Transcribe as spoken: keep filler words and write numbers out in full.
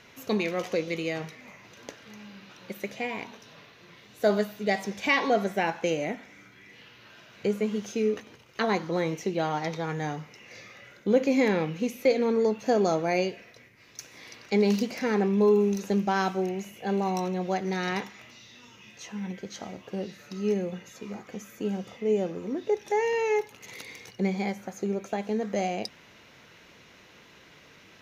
It's gonna be a real quick video. It's a cat. So you got some cat lovers out there. Isn't he cute? I like bling too, y'all, as y'all know. Look at him. He's sitting on a little pillow, right? And then he kind of moves and bobbles along and whatnot. Trying to get y'all a good view so y'all can see him clearly. Look at that. And it has, that's what he looks like in the back.